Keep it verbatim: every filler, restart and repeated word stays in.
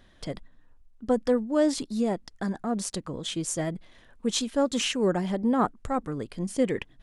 But there was yet an obstacle, she said, which she felt assured I had not properly considered.